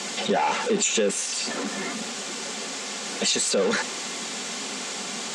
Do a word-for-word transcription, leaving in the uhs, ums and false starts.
yeah, it's just, it's just so,